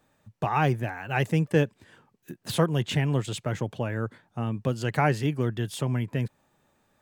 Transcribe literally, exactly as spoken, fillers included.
buy that. I think that certainly Chandler's a special player, um, but Zakai Ziegler did so many things.